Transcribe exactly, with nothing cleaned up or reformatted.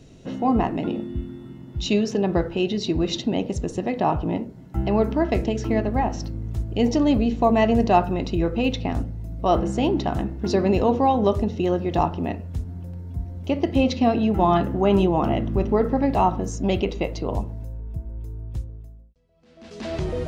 Format menu. Choose the number of pages you wish to make a specific document, and WordPerfect takes care of the rest, instantly reformatting the document to your page count, while at the same time preserving the overall look and feel of your document. Get the page count you want when you want it with WordPerfect Office Make It Fit tool.